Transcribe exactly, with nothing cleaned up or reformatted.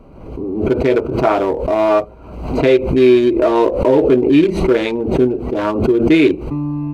potato, potato. Uh, take the uh, open E string to, down to a D.